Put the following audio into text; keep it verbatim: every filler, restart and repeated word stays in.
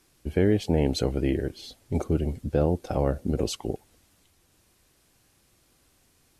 Various names over the years, including Bell Tower Middle School.